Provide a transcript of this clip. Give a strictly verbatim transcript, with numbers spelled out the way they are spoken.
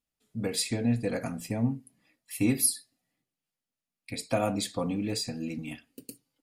versiones de la canción "Thieves" que estaban disponibles en línea.